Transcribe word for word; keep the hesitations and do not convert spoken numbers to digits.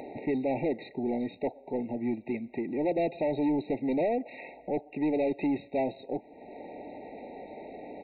Skilda högskolan i Stockholm har bjudit in till. Jag var där tillsammans med Josef Minör och vi var där i tisdags och